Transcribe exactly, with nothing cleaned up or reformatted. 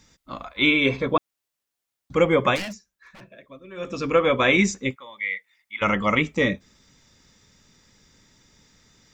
Ah, y es que cuando su propio país, cuando uno le gusta su propio país, es como que, y lo recorriste.